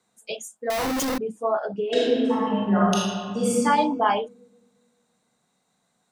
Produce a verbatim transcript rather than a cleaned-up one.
Explore to before again in Bangalore, this time by